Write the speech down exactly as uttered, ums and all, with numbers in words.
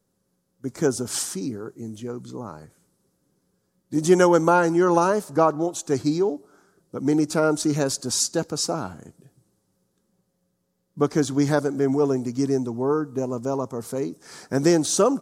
because of fear in Job's life. Did you know in my and your life, God wants to heal, but many times He has to step aside because we haven't been willing to get in the Word, develop our faith. And then sometimes